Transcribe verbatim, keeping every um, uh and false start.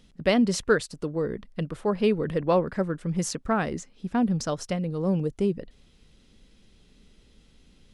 The band dispersed at the word, and before Hayward had well recovered from his surprise, he found himself standing alone with David.